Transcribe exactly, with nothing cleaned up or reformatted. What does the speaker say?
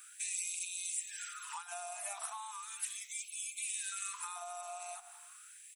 ولا يخاف منها